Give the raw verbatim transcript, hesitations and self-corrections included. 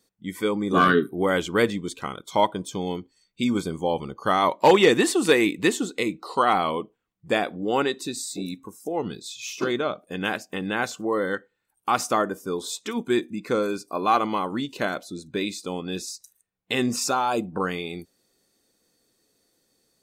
You feel me? Like, right. Whereas Reggie was kind of talking to him. He was involved in the crowd. Oh yeah, this was a this was a crowd that wanted to see performance straight up, and that's and that's where I started to feel stupid because a lot of my recaps was based on this inside brain.